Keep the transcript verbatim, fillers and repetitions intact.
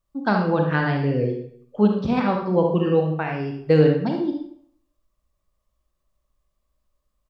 ต้องกังวลอะไรเลยคุณแค่เอาตัวคุณลงไปเดินไม่